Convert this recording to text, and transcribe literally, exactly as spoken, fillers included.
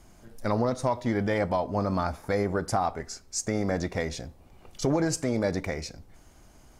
And I want to talk to you today about one of my favorite topics, STEAM education. So what is STEAM education?